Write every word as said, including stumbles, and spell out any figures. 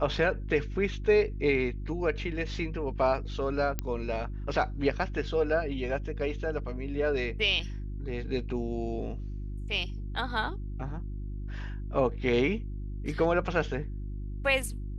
O sea, te fuiste eh, tú a Chile sin tu papá, sola, con la... O sea, viajaste sola y llegaste, caíste a la familia de... Sí. De, de tu... Sí, ajá. Ajá. Ok. ¿Y cómo la pasaste? Pues